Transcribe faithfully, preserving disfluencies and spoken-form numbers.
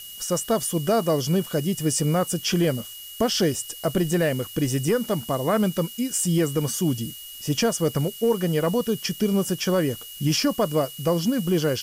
В состав суда должны входить восемнадцать членов, по шесть определяемых президентом, парламентом и съездом судей. Сейчас в этом органе работают четырнадцать человек. Еще по два должны в ближайшее